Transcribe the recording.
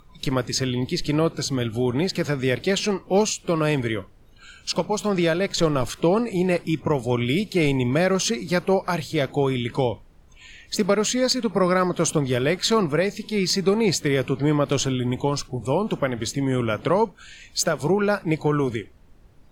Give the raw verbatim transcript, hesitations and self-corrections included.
κύμα της ελληνικής κοινότητας της Μελβούρνης και θα διαρκέσουν ως τον Νοέμβριο. Σκοπός των διαλέξεων αυτών είναι η προβολή και η ενημέρωση για το αρχαιακό υλικό. Στην παρουσίαση του προγράμματος των διαλέξεων βρέθηκε η συντονίστρια του Τμήματος Ελληνικών Σπουδών του Πανεπιστημίου Λατρόμπ, Σταυρούλα Νικολούδη.